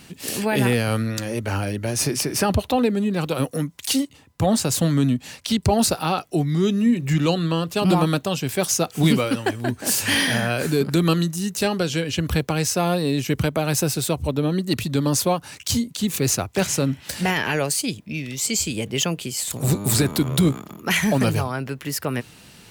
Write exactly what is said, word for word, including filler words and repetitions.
Voilà. Et, euh, et ben, et ben c'est, c'est, c'est important les menus. On, qui pense à son menu? Qui pense à, au menu du lendemain? Tiens, Moi. demain matin, je vais faire ça. Oui, bah non, mais vous. Euh, de, demain midi, tiens, bah, je, je vais me préparer ça et je vais préparer ça ce soir pour demain midi. Et puis demain soir, qui, qui fait ça? Personne. Ben alors si, si, si, il y a des gens qui sont. Vous, vous êtes deux. On avait... non, un peu plus quand même.